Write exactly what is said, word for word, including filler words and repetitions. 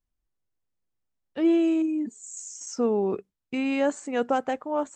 Isso. E assim, eu tô até com o